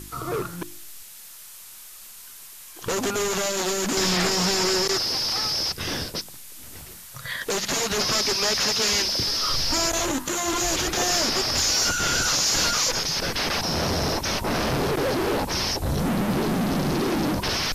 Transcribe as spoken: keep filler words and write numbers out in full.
Open it out. Let's kill this fucking Mexican. Oh, go Mexican!